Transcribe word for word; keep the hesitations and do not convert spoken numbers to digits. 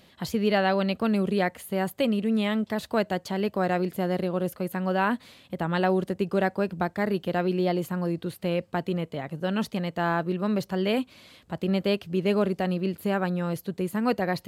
Hasi dira dagoeneko neurriak zehazten. Iruñean kaskoa eta txalekoa erabiltzea derrigorrezkoa izango da, eta hamalau urtetik gorakoek bakarrik erabili ahal izango dituzte patineteak. Donostian eta Bilbon bestalde, patineteek bidegorritan ibiltzea baino ez dute izango, eta